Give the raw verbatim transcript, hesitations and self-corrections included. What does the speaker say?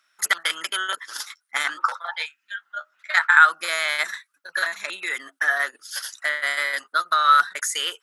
定啲誒、嗯、我哋教嘅嗰個起源誒誒嗰個歷史。